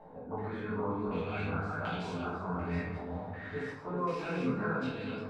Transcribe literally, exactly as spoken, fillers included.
ろくじゅうど以上ありますから、それを最初から